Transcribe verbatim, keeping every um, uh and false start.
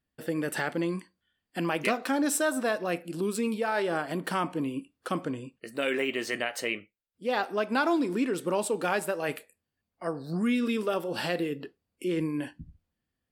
thing that's happening. And my yeah. gut kind of says that, like, losing Yaya and company, company. There's no leaders in that team. Yeah, like, not only leaders, but also guys that, like, are really level-headed in